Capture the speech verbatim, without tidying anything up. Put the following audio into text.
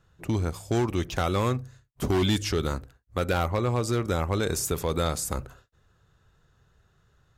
توه خرد و کلان تولید شدن و در حال حاضر در حال استفاده هستند.